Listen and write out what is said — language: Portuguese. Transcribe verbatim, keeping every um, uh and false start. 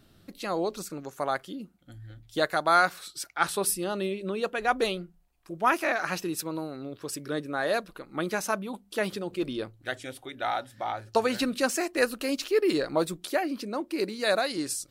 E tinha outras, que eu não vou falar aqui, uhum. que ia acabar associando e não ia pegar bem. Por mais que a rasteiríssima não, não fosse grande na época, mas a gente já sabia o que a gente não queria. Já tinha os cuidados básicos. Talvez né? a gente não tinha certeza do que a gente queria, mas o que a gente não queria era isso.